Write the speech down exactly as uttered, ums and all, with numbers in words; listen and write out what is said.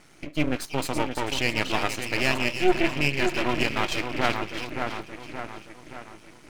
эффективных способов повышения благосостояния и укрепления здоровья наших граждан.